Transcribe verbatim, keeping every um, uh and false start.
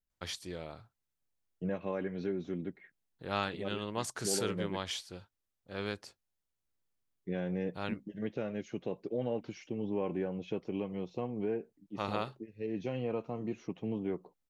Kaçtı ya. Yine halimize üzüldük. Ya Zannettik inanılmaz gol kısır bir oynadık. maçtı. Evet. Yani Yani yirmi tane şut attı. on altı şutumuz vardı yanlış hatırlamıyorsam ve haha. isabetli heyecan yaratan bir şutumuz yok.